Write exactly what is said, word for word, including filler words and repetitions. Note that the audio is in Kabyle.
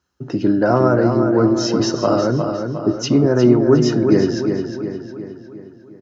Tagella ara yewwan s yisɣaren, d tin ara yewwan s lgaz.